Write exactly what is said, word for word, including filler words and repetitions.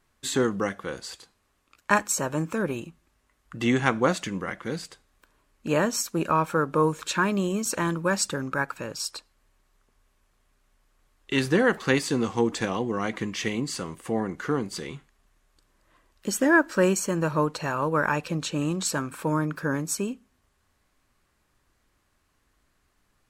serve breakfast? At seven thirty. Do you have Western breakfast? Yes, we offer both Chinese and Western breakfast. Is there a place in the hotel where I can change some foreign currency? Is there a place in the hotel where I can change some foreign currency?